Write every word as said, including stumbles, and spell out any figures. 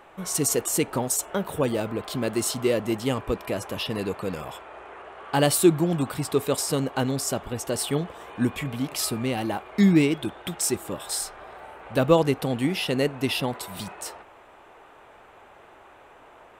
C'est cette séquence incroyable qui m'a décidé à dédier un podcast à Sinéad O'Connor. À la seconde où Kristofferson annonce sa prestation, le public se met à la huer de toutes ses forces. D'abord détendue, Sinéad déchante vite.